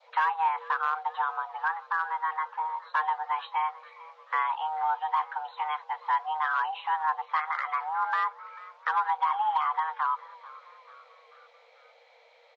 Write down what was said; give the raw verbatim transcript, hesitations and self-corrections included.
جای سهام به جاماندگان سهام عدالت سال گذشته این موضوع در کمیسیون اقتصادی نهایی شد و به صحنه علنی اومد، اما به دلیل عدم توافق